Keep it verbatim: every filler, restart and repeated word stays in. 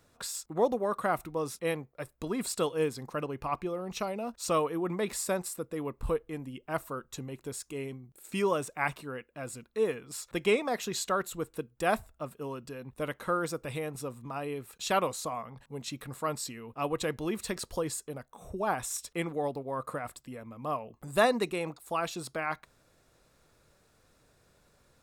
World of Warcraft was, and I believe still is, incredibly popular in China, so it would make sense that they would put in the effort to make this game feel as accurate as it is. The game actually starts with the death of Illidan that occurs at the hands of Maiev Shadowsong when she confronts you, uh, which I believe takes place in a quest in World of Warcraft, the M M O. Then the game flashes back